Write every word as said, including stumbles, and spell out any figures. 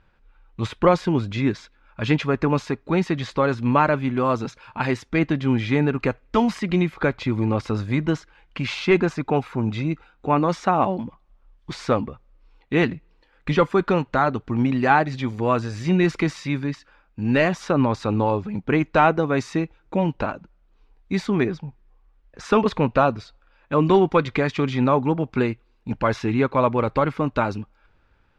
Nos próximos dias, a gente vai ter uma sequência de histórias maravilhosas a respeito de um gênero que é tão significativo em nossas vidas que chega a se confundir com a nossa alma, o samba. Ele, que já foi cantado por milhares de vozes inesquecíveis, nessa nossa nova empreitada vai ser contado. Isso mesmo. Sambas Contados é o novo podcast original Globoplay, em parceria com a Laboratório Fantasma.